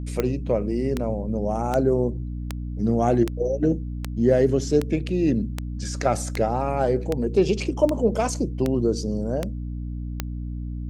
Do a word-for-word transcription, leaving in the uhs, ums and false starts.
frito ali no, no alho, no alho e óleo, e aí você tem que descascar e comer. Tem gente que come com casca e tudo, assim, né?